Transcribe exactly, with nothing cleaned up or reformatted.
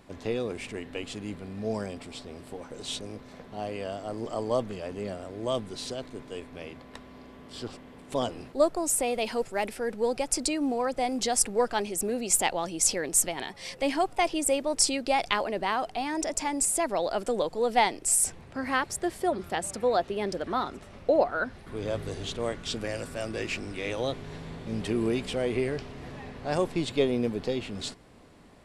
Taylor Street makes it even more interesting for us, and I, uh, I, I love the idea, and I love the set that they've made. It's just fun. Locals say they hope Redford will get to do more than just work on his movie set while he's here in Savannah. They hope that he's able to get out and about and attend several of the local events. Perhaps the film festival at the end of the month, or... We have the historic Savannah Foundation Gala in two weeks right here. I hope he's getting invitations.